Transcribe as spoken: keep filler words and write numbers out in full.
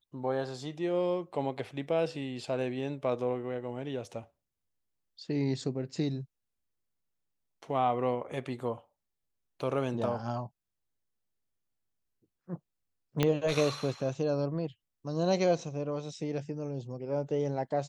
Voy a ese sitio, como que flipas y sale bien para todo lo que voy a comer y ya está. Sí, super chill. Fua, bro, épico. Todo reventado. Ya. Y ahora que después te vas a ir a dormir. Mañana, ¿qué vas a hacer? ¿O vas a seguir haciendo lo mismo? Quedándote ahí en la casa